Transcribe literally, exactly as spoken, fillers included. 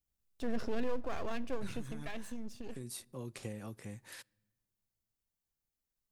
就是河流拐弯这种事情感兴趣。OK OK，